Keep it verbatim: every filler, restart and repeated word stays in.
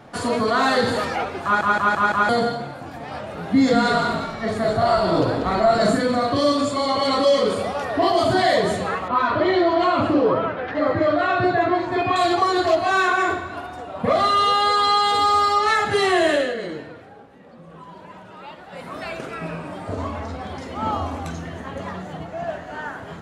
Culturais a, a, a, a virar espetáculo. Agradecemos a todos os colaboradores. Com vocês, abrindo o nosso campeonato intermunicipal de Muritiba. Boate!